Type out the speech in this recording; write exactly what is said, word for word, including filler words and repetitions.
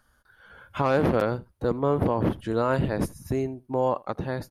However, the month of July has seen more attacks